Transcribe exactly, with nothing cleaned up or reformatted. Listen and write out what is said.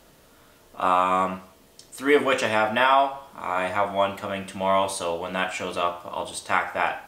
Um, three of which I have now. I have one coming tomorrow, so when that shows up, I'll just tack that